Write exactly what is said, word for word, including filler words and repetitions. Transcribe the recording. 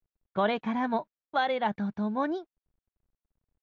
これからも我らと共に。